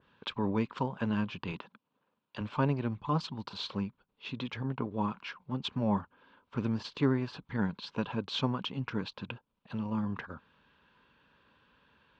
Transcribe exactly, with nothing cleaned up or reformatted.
but were wakeful and agitated, and finding it impossible to sleep, she determined to watch once more for the mysterious appearance that had so much interested and alarmed her.